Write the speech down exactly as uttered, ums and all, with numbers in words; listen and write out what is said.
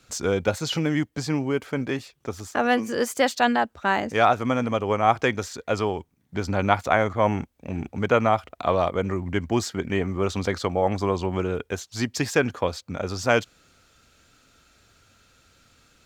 Das ist schon irgendwie ein bisschen weird, finde ich. Das ist Aber es ist der Standardpreis. Ja, also wenn man dann immer drüber nachdenkt, dass, also wir sind halt nachts angekommen um, um Mitternacht, aber wenn du den Bus mitnehmen würdest um sechs Uhr morgens oder so, würde es siebzig Cent kosten. Also es ist halt